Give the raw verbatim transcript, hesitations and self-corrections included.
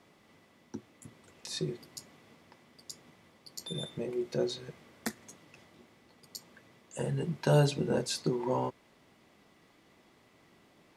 Let's see if that maybe does it. And it does, but that's the wrong.